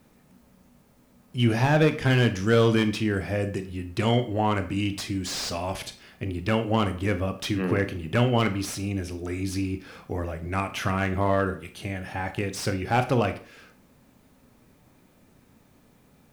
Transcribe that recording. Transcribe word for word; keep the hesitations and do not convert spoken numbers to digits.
you have it kind of drilled into your head that you don't want to be too soft and you don't want to give up too mm. quick and you don't want to be seen as lazy or like not trying hard or you can't hack it. So you have to like